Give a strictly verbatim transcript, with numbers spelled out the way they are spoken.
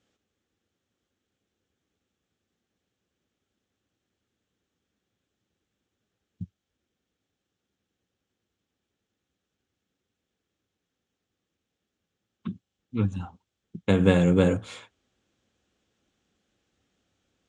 Esa è vero, è vero.